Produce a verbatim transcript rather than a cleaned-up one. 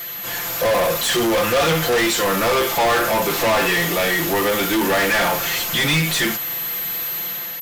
uh, to another place or another part of the project, like we're going to do right now, you need to